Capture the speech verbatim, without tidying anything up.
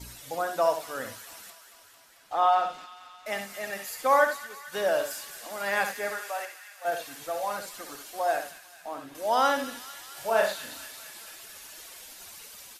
blend all three. Uh, and, and it starts with this. I want to ask everybody a question because I want us to reflect on one question.